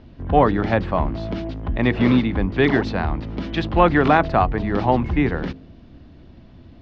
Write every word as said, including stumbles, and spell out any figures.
or your headphones. And if you need even bigger sound, just plug your laptop into your home theater.